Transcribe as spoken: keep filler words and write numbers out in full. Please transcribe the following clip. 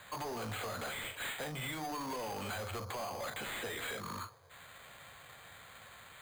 Infernus, and you alone have the power to save him.